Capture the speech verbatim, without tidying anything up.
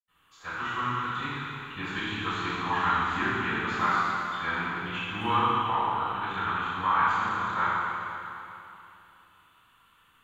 Selbstbestimmungskritik. Hier ist wichtig, dass eben pauschalisiert wird. Das heißt, es werden nicht nur Frauenangriffe, nicht nur Einzelne verzerrt,